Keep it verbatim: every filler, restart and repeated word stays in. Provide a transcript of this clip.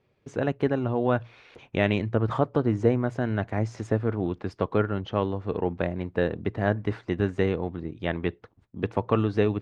اسالك كده اللي هو يعني انت بتخطط ازاي مثلا انك عايز تسافر وتستقر ان شاء الله في اوروبا؟ يعني انت بتهدف لده ازاي، او بت- يعني بت بتفكر له ازاي